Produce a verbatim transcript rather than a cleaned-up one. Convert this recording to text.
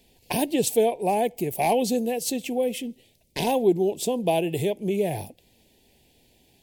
I just felt like if I was in that situation, I would want somebody to help me out.